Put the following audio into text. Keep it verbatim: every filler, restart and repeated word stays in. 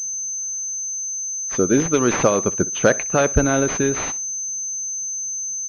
So this is the result of the track type analysis.